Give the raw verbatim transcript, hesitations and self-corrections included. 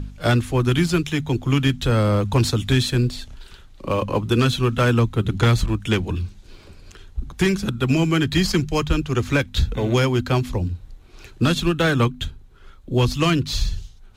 and for the recently concluded uh, consultations uh, of the national dialogue at the grassroots level. Things at the moment, it is important to reflect on where we come from. National dialogue was launched